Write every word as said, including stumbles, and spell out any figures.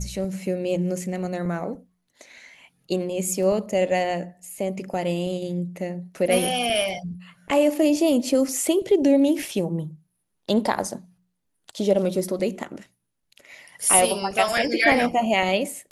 assistir um filme no cinema normal. E nesse outro era cento e quarenta, por aí. É. Aí eu falei, gente, eu sempre durmo em filme, em casa, que geralmente eu estou deitada. Aí eu vou Sim, pagar não é cento e melhor não. quarenta reais